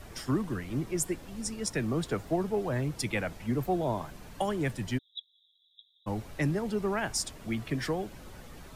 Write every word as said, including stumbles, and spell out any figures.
TruGreen is the easiest and most affordable way to get a beautiful lawn. All you have to do, and they'll do the rest. Weed control,